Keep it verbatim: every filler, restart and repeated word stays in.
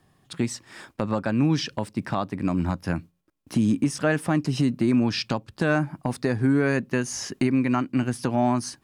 Baba Ganoush auf die Karte genommen hatte. Die israelfeindliche Demo stoppte auf der Höhe des eben genannten Restaurants.